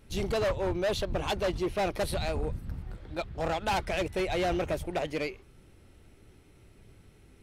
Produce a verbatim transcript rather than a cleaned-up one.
jinkada oo meesha barxadda jiifaan ka qoradhaha ka xigtay ayaan markaas ku dhex jiray